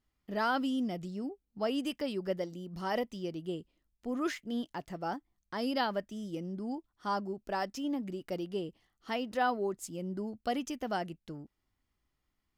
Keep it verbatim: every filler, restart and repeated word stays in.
ರಾವಿ ನದಿಯು ವೈದಿಕ ಯುಗದಲ್ಲಿ ಭಾರತೀಯರಿಗೆ ಪುರುಷ್ಣಿ ಅಥವಾ ಐರಾವತಿ ಎಂದೂ ಹಾಗೂ ಪ್ರಾಚೀನ ಗ್ರೀಕರಿಗೆ ಹೈಡ್ರಾವೋಟ್ಸ್ ಎಂದೂ ಪರಿಚಿತವಾಗಿತ್ತು.